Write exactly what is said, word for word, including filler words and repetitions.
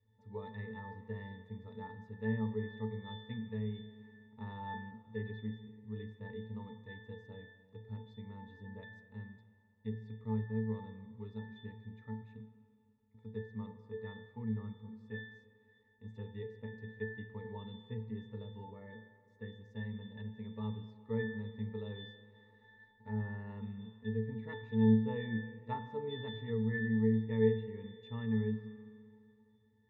to work eight hours a day and things like that, and so they are really struggling. I think they um, they just re released their economic data, so the Purchasing Managers Index, and it surprised everyone and was actually a contraction for this month, so down at forty-nine point six instead of the expected fifty point one, and fifty is the level where it stays the same, and anything above is growth and anything below is um, is a contraction, and so that suddenly is actually a really, really scary issue, and China is